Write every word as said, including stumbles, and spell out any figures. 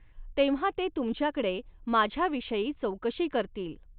तेव्हा ते तुमच्याकडे माझ्याविषयी चौकशी करतील.